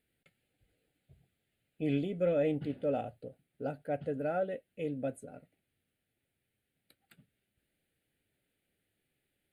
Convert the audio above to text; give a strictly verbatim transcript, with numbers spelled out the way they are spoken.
Il libro è intitolato La cattedrale e il bazar.